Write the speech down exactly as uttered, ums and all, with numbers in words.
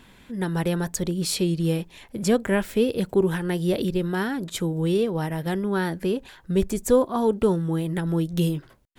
na marĩa matũrigicĩirie. Geography ĩkuruhanagia irĩma, njũĩ, waraganu wa thĩ, mĩtitũ o ũndũ ũmwe na mũingĩ.